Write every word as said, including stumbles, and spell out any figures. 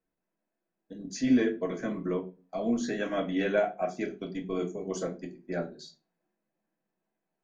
En Chile, por ejemplo, aún se llama biela a cierto tipo de fuegos artificiales.